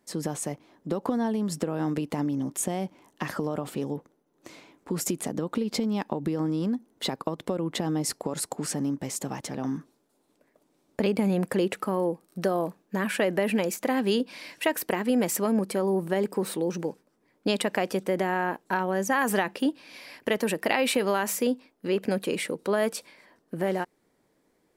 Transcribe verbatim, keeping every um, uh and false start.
Sú zase dokonalým zdrojom vitamínu C a chlorofilu. Pustiť sa do klíčenia obilnín však odporúčame skôr skúseným pestovateľom. Pridaním klíčkov do našej bežnej stravy však spravíme svojmu telu veľkú službu. Nečakajte teda ale zázraky, pretože krajšie vlasy, vypnutejšiu pleť, veľa